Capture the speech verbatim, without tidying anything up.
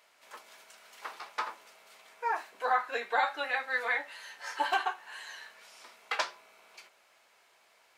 Ah, broccoli, broccoli everywhere.